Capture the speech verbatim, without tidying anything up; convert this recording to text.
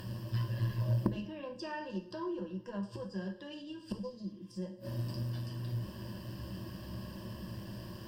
每个人家里都有一个负责堆衣服的椅子。